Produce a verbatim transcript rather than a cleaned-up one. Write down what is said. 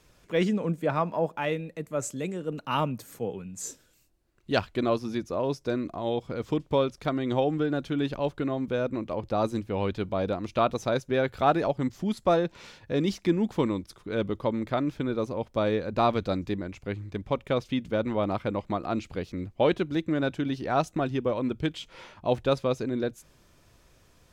sprechen und wir haben auch einen etwas längeren Abend vor uns. Ja, genau so sieht's aus, denn auch äh, Football's Coming Home will natürlich aufgenommen werden und auch da sind wir heute beide am Start. Das heißt, wer gerade auch im Fußball äh, nicht genug von uns äh, bekommen kann, findet das auch bei David dann dementsprechend. Den Podcast-Feed werden wir nachher nochmal ansprechen. Heute blicken wir natürlich erstmal hier bei On the Pitch auf das, was in den letzten